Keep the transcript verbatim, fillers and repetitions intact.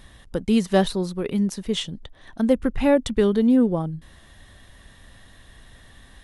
But these vessels were insufficient, and they prepared to build a new one.